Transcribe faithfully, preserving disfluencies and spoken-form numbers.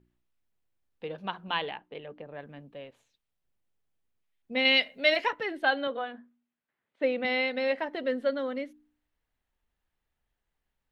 pero es más mala de lo que realmente es. Me, me dejas pensando con... Sí, me, me dejaste pensando con eso.